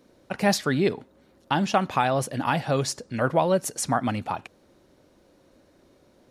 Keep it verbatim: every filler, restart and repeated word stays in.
podcast for you. I'm Sean Pyles, and I host NerdWallet's Smart Money Podcast.